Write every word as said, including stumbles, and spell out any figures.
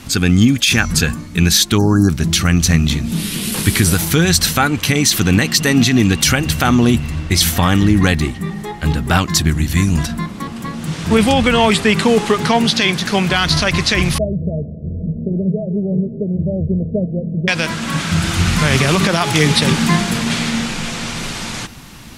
of a new chapter in the story of the Trent engine, because the first fan case for the next engine in the Trent family is finally ready and about to be revealed. We've organised the corporate comms team to come down to take a team photo, so we're going to get everyone that's been involved in the project together. There you go, look at that beauty.